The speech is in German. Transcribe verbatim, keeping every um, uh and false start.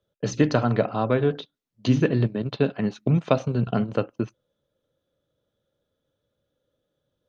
Es wird daran gearbeitet, diese Elemente eines umfassenden Ansatzes